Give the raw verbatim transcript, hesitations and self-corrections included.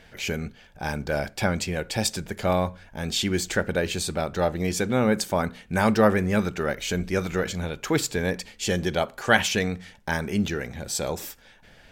And uh, Tarantino tested the car, and she was trepidatious about driving. And he said, no, no, it's fine. Now drive in the other direction. The other direction had a twist in it. She ended up crashing and injuring herself.